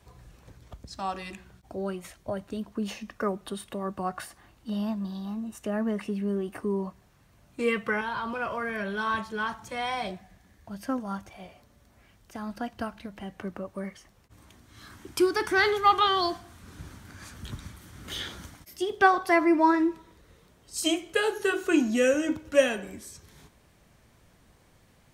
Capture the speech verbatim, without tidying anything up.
Saw, dude. Guys, I think we should go to Starbucks. Yeah, man, Starbucks is really cool. Yeah, bruh, I'm gonna order a large latte. What's a latte? Sounds like Doctor Pepper, but worse. To the cringe bubble! Seatbelts, everyone! Seatbelts are for yellow bellies.